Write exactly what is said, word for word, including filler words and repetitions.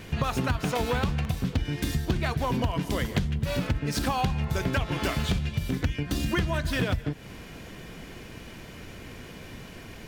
Bus stop so well. We got one more for you. It's called the Double Dutch. We want you to